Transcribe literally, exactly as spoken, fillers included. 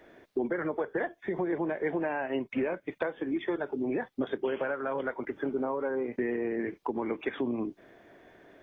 Bomberos no puede esperar, sí, es una es una entidad que está al servicio de la comunidad. No se puede parar la, la construcción de una obra de, de como lo que es un